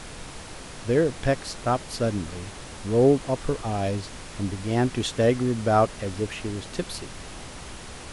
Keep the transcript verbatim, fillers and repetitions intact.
There Peck stopped suddenly, rolled up her eyes, and began to stagger about as if she was tipsy.